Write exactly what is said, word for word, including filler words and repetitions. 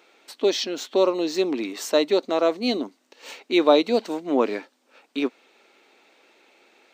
восточную сторону земли, сойдет на равнину и войдет в море, и